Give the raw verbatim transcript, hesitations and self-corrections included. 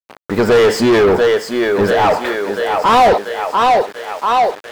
Because A S U, A S U is out. Is out. Out. Out. Out.